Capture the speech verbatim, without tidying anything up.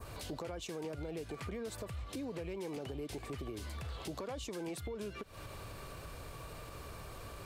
укорачивание однолетних приростов и удаление многолетних ветвей. Укорачивание используют